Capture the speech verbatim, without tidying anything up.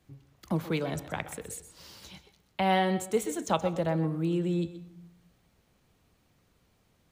or freelance practice. And this is a topic that I'm really